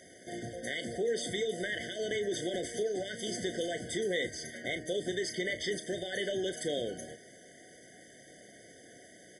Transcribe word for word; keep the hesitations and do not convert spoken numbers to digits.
At Coors Field, Matt Holliday was one of four Rockies to collect two hits, and both of his connections provided a lift home.